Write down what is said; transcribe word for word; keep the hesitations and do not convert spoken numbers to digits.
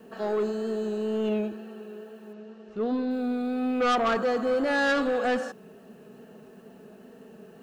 قويم ثم رددناه أسفل